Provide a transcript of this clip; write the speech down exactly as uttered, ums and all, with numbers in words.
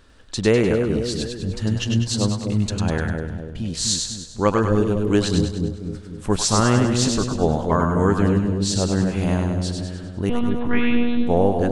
Today, at least, intention sunk entire, peace, brotherhood risen, for sign reciprocal our northern, southern hands, laid on the grey, bald